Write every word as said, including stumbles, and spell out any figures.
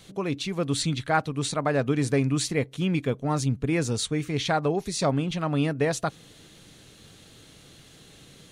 A coletiva do Sindicato dos Trabalhadores da Indústria Química com as empresas foi fechada oficialmente na manhã desta